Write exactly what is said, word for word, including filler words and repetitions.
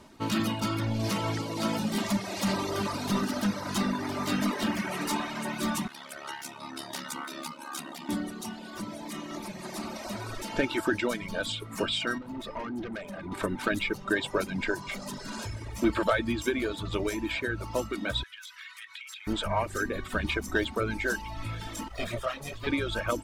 Thank you for joining us for Sermons on Demand from Friendship Grace Brethren Church. We provide these videos as a way to share the pulpit messages and teachings offered at Friendship Grace Brethren Church. If you find these videos a helpful